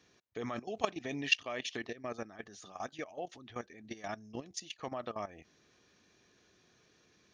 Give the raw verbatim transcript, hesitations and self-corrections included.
Wenn mein Opa die Wände streicht, stellt er immer sein altes Radio auf und hört N D R neunzig Komma drei.